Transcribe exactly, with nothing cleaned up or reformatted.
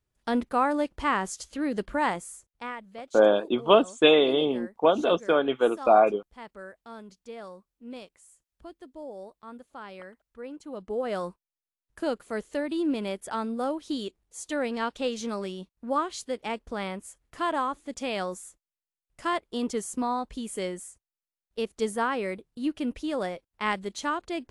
and garlic passed through the press. Add vegetable é, e você, oil, hein? Vinegar, Quando é o seu aniversário? Salt, pepper, and dill. Mix. Put the bowl on the fire. Bring to a boil. Cook for thirty minutes on low heat, stirring occasionally. Wash the eggplants. Cut off the tails. Cut into small pieces. If desired, you can peel it. Add the chopped eggplant.